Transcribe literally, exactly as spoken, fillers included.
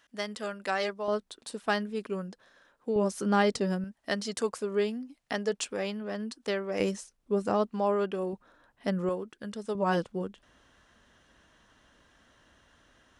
Then turned Geirvald to find Wiglund, who was nigh to him, and he took the ring, and the twain went their ways without more ado, and rode into the wildwood.